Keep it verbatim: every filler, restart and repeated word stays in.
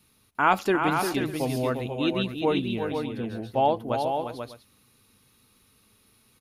After being sealed for more than eighty-four years, the vault was